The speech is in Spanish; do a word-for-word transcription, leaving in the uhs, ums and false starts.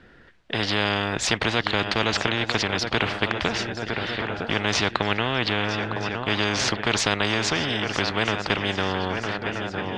Ella siempre sacaba todas las calificaciones perfectas y uno decía, como no, ella, ella es súper sana y eso, y pues bueno, terminó